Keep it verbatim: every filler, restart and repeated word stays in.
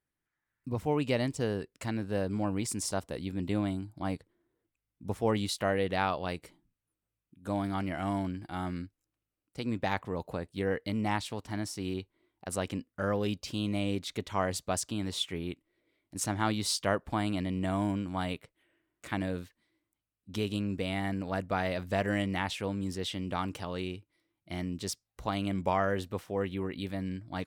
before we get into kind of the more recent stuff that you've been doing, like before you started out, like going on your own, um, take me back real quick. You're in Nashville, Tennessee as like an early teenage guitarist busking in the street, and somehow you start playing in a known like kind of gigging band led by a veteran Nashville musician, Don Kelly, and just playing in bars before you were even like